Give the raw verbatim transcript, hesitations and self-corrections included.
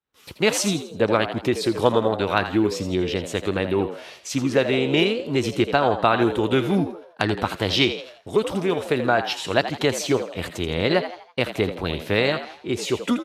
Merci d'avoir écouté ce grand moment de radio signé Eugène Sacomano. Si vous avez aimé, n'hésitez pas à en parler autour de vous, à le partager. Retrouvez On fait le match sur l'application R T L, R T L point F R et sur toutes